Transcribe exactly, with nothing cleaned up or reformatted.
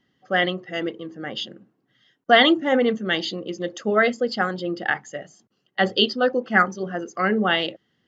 Planning permit information. Planning permit information is notoriously challenging to access, as each local council has its own way